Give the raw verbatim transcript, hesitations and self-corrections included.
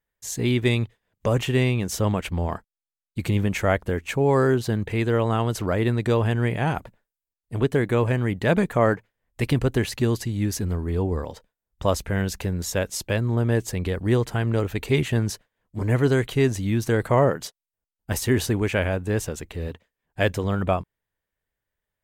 saving, budgeting, and so much more. You can even track their chores and pay their allowance right in the GoHenry app. And with their GoHenry debit card, they can put their skills to use in the real world. Plus, parents can set spend limits and get real-time notifications whenever their kids use their cards. I seriously wish I had this as a kid. I had to learn about